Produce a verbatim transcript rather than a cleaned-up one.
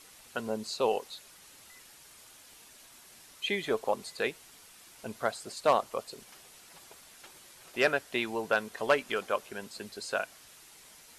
and then sort. Choose your quantity and press the Start button. The M F D will then collate your documents into set.